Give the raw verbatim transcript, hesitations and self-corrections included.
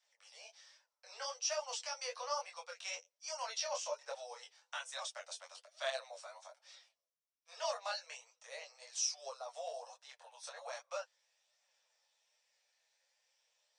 Non c'è uno scambio economico perché io non ricevo soldi da voi. Anzi, no, aspetta, aspetta, aspetta, fermo, fermo, fermo. Normalmente nel suo lavoro di produzione web